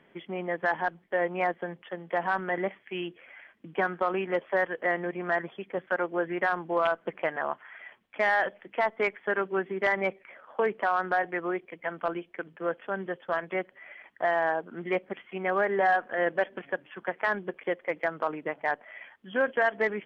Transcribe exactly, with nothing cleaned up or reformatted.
جنين ذهب نيازن چندها ملفي جنزالي لسر نوري مالكي كسرق وزيران بوا بكنوا كاتيك سرق وزيرانك خوي تاوان بار ببوي كجنزالي كردوا چون دتواندت لێپرسینەوە لە بەرپرسە بچووکەکان بکرێت کە گەندەڵی دەکات. زۆر جار دەبی